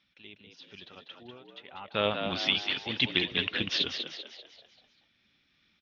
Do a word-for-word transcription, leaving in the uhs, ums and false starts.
Lebens für Literatur, Theater, Musik und die bildenden Künste.